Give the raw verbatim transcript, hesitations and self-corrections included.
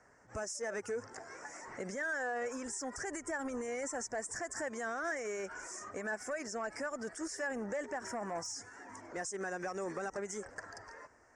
Passer avec eux? Eh bien, euh, ils sont très déterminés, ça se passe très très bien et, et ma foi, ils ont à cœur de tous faire une belle performance. Merci Madame Verneau, bon après-midi.